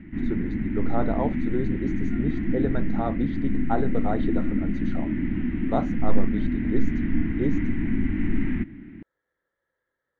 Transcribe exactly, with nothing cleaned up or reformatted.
Die Blockade aufzulösen, ist es nicht elementar wichtig, alle Bereiche davon anzuschauen. Was aber wichtig ist, ist,